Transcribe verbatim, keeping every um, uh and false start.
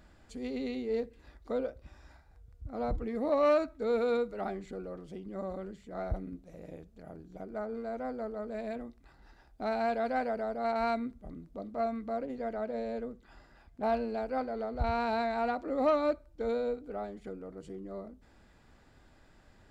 Sí, à la plus haute branche, le rossignol chantait. La la la la la la, à la plus haute branche, le rossignol.